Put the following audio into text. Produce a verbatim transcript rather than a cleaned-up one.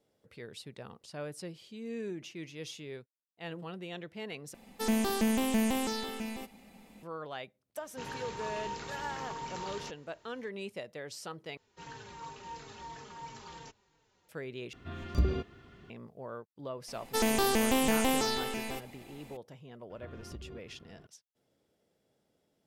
peers who don't. So it's a huge, huge issue. And one of the underpinnings for like, doesn't feel good, ah, emotion, but underneath it, there's something for A D H D or low self-esteem or not feeling like you're going to be able to handle whatever the situation is.